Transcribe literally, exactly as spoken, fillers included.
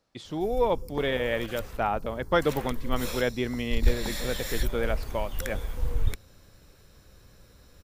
su oppure eri già stato? E poi dopo continuami pure a dirmi cosa ti è piaciuto della Scozia.